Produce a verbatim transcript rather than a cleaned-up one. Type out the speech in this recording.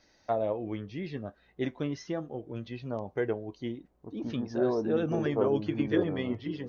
cara, o indígena, ele conhecia o indígena, não, perdão, o que, O que enfim, viveu ali eu não naquele lembro, o país que viveu em meio indígena, né? indígena,